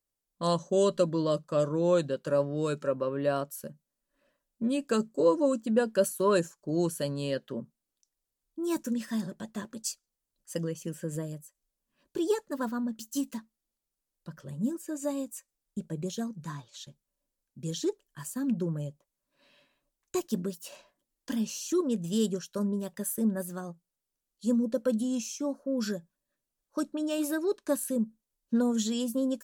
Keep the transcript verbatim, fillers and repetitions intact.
Охота была корой да травой пробавляться. Никакого у тебя, косой, вкуса нету. Нету, Михаил Потапыч, согласился заяц. Приятного вам аппетита. Поклонился заяц и побежал дальше. Бежит, а сам думает. Так и быть, прощу медведю, что он меня косым назвал. Ему-то поди еще хуже. Хоть меня и зовут косым, но в жизни никто